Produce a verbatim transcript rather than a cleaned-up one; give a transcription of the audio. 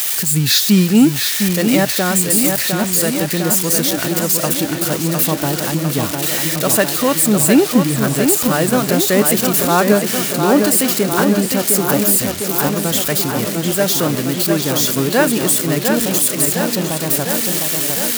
Sie stiegen, denn Erdgas ist knapp seit Beginn des russischen Angriffs auf die Ukraine vor bald einem Jahr. Doch seit kurzem sinken die Handelspreise und da stellt sich die Frage, lohnt es sich, den Anbieter zu wechseln? Darüber sprechen wir in dieser Stunde mit Julia Schröder. Sie ist Energierechtsexpertin bei der Verband.